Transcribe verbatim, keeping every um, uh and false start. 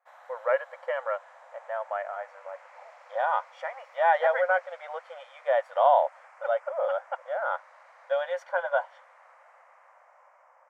We're right at the camera, and now my eyes are like, yeah, shiny. Yeah, yeah, every... we're not going to be looking at you guys at all. We're like, oh, yeah. Though it is kind of a...